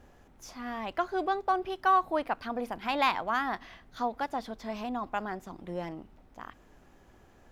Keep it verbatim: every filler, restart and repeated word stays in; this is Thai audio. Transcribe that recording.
ใช่ ก็คือเบื้องต้นพี่ก็คุยกับทางบริษัทให้แหละว่า เขาก็จะชดเชยให้น้องประมาณ สอง เดือนจ้ะ